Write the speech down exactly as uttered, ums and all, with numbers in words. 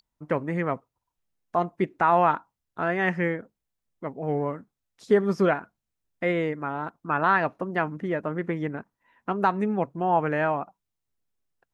จบนี่คือแบบตอนปิดเตาอ่ะเอาง่ายๆคือแบบโอ้โหเค็มสุดอ่ะเอ้หมาหมาล่ากับต้มยำพี่อะตอนพี่ไปกินอ่ะน้ำดำนี่หมดหม้อไปแล้วอ่ะ